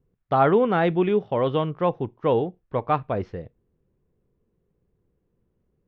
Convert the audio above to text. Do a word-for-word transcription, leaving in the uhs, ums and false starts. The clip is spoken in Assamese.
তাৰো নাই বুলিও ষড়যন্ত্ৰ সূত্ৰও প্ৰকাশ পাইছে।